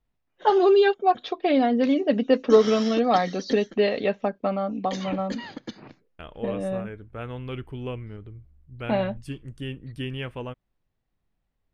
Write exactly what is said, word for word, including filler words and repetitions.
Ama onu yapmak çok eğlenceliydi de bir de programları vardı. Sürekli yasaklanan, banlanan. Ya orası Ee, ayrı. Ben onları kullanmıyordum. Ben he. Ce- Ge- Genia falan